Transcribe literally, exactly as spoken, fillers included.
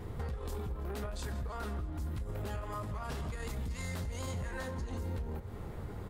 What about your gun? Now my body, yeah, you give me energy.